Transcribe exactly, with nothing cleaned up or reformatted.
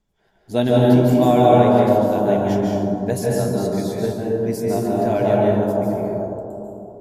Seine Motivwahl reichte von der heimischen Westlandsküste bis nach Italien und Afrika.